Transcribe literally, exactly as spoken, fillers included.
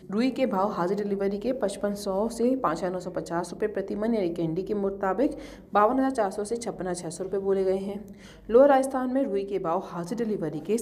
रुई के भाव हाजिर डिलीवरी के पचपन सौ से पाँच हज़ार नौ सौ पचास रुपये प्रति मन यानी कैंडी के मुताबिक बावन हज़ार चार सौ से छप्पन हज़ार छः सौ रुपये बोले गए हैं। लोअर राजस्थान में रुई के भाव हाजिर डिलीवरी के